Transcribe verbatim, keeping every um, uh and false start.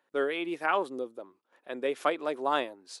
There are eighty thousand of them, and they fight like lions.